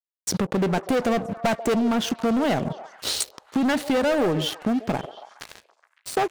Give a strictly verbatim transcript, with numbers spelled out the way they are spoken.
para poder bater, eu tava batendo, machucando ela. Fui na feira hoje comprar. Só